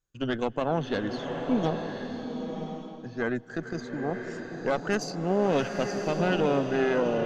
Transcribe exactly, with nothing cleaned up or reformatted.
De mes grands-parents, j'y allais souvent. J'y allais très, très souvent et après sinon, heu, je passais pas mal, heu, mes, heu